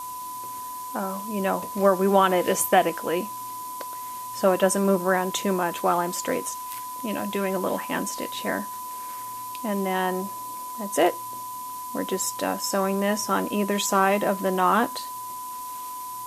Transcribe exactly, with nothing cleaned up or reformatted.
uh, you know, where we want it aesthetically, so it doesn't move around too much while I'm straight, you know, doing a little hand stitch here. And then that's it. We're just uh, sewing this on either side of the knot.